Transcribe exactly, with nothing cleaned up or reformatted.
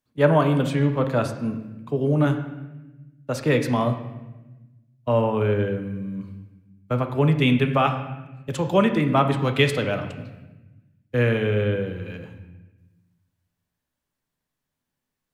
Januar enogtyve podcasten, corona, der sker ikke så meget. Og øh, hvad var grundideen? Den var, jeg tror grundideen var, at vi skulle have gæster i hvert afsnit. Øh,